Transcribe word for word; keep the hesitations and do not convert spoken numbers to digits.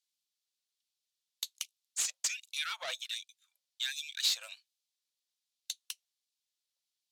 sittin in raba gida uku ya zama ashirin.